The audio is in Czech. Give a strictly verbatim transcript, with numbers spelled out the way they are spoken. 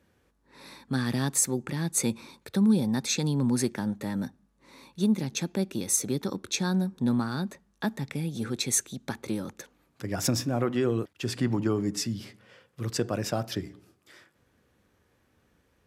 Má rád svou práci, k tomu je nadšeným muzikantem. Jindra Čapek je světoobčan, nomád a také jihočeský patriot. Tak já jsem se narodil v Českých Budějovicích v roce padesát tři.